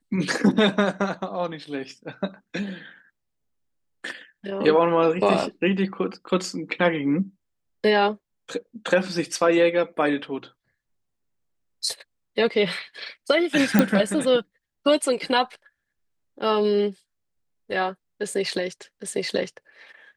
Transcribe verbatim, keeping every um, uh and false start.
Auch nicht schlecht. Ich Ja. habe auch noch mal Boah. richtig, richtig kurz, kurz einen knackigen. Ja. Tre treffen sich zwei Jäger, beide tot. Ja, okay. Solche finde ich gut, weißt du, so kurz und knapp. Ähm, ja, ist nicht schlecht. Ist nicht schlecht.